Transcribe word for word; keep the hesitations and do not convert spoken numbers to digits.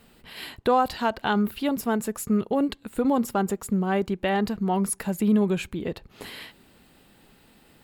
Dort hat am vierundzwanzigsten und fünfundzwanzigsten Mai die Band Monks Casino gespielt.